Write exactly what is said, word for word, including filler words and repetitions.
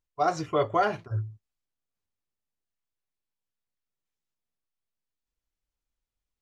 Quase foi a quarta?